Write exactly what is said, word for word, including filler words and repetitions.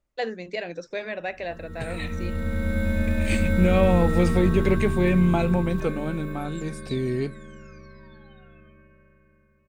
la desmintieron, entonces fue verdad que la trataron así. No, pues fue, yo creo que fue en mal momento, ¿no? En el mal, este...